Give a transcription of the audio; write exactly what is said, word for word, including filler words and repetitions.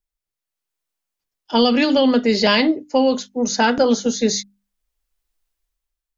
A l'abril del mateix any fou expulsat de l'associació.